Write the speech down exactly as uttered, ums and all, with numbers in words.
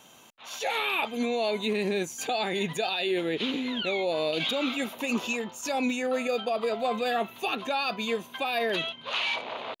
Stop! Oh, yeah, sorry, diary. Oh, dump your thing here, some area, fuck up, you're fired.